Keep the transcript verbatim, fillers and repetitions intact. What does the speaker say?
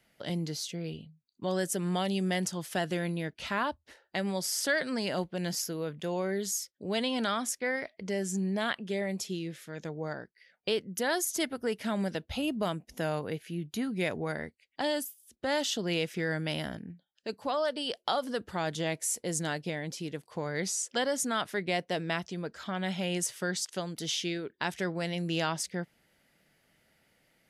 industry. Well, it's a monumental feather in your cap and will certainly open a slew of doors. Winning an Oscar does not guarantee you further work. It does typically come with a pay bump, though, if you do get work, especially if you're a man. The quality of the projects is not guaranteed, of course. Let us not forget that Matthew McConaughey's first film to shoot after winning the Oscar